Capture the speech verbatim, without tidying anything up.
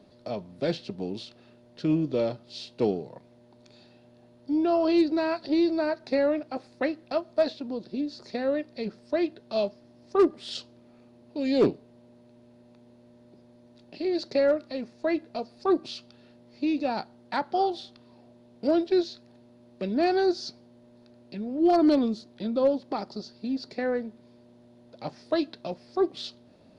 of vegetables to the store. No, he's not. He's not carrying a freight of vegetables. He's carrying a freight of fruits. Who are you? He's carrying a freight of fruits. He got apples, oranges, bananas, and watermelons in those boxes. He's carrying a freight of fruits